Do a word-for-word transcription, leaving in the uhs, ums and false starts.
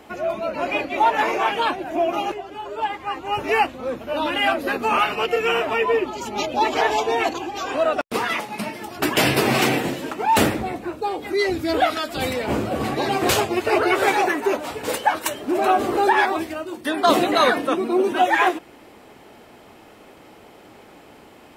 बड़े अफसर को हाथ मत करो कोई भी। होना चाहिए। जिंदा जिंदा